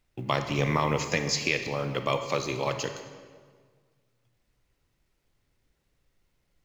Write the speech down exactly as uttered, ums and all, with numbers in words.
by the amount of things he had learned about fuzzy logic.